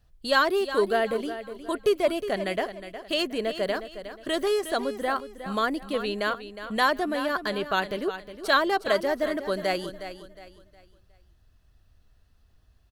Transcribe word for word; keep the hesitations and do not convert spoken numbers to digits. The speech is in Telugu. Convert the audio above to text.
యారే కూగాడలి హుట్టిదరె కన్నడ హే దినకర హృదయ సముద్ర మాణిక్యవీణా నాదమయ అనే పాటలు చాలా ప్రజాదరణ పొందాయి.